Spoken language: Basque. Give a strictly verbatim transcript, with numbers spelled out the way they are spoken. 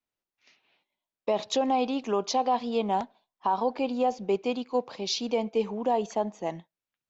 Pertsonaiarik lotsagarriena harrokeriaz beteriko presidente hura izan zen.